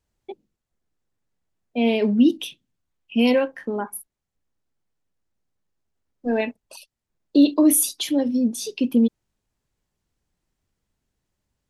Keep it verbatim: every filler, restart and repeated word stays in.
Euh, Weak, Heroclast. Ouais, ouais. Et aussi, tu m'avais dit que t'aimais...